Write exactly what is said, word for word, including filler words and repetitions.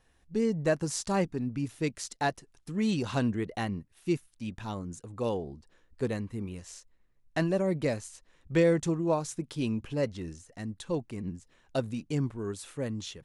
bid that the stipend be fixed at three hundred and fifty pounds of gold, good Anthemius, and let our guests bear to Ruas the king pledges and tokens of the emperor's friendship.